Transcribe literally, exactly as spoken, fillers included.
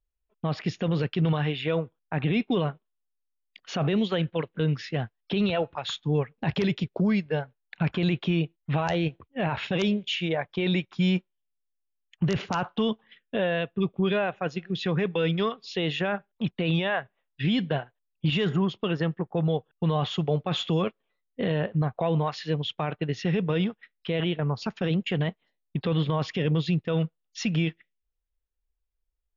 Nós que estamos aqui numa região agrícola, sabemos da importância. Quem é o pastor? Aquele que cuida, aquele que vai à frente, aquele que, de fato, eh, procura fazer que o seu rebanho seja e tenha vida. E Jesus, por exemplo, como o nosso bom pastor, eh, na qual nós fizemos parte desse rebanho, quer ir à nossa frente, né? E todos nós queremos, então, seguir